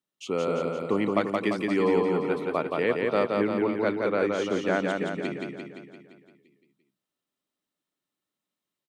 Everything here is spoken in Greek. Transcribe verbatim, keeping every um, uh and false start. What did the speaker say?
το impact και στις δύο πλευρές του παρκέ, που τα πληρούν πολύ καλύτερα ίσως ο Γιάννης και ο Σπίτι.